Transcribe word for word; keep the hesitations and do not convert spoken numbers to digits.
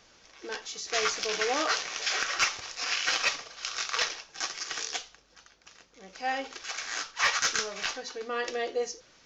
match your spacer bubble up. Okay, more of a twist. We might make this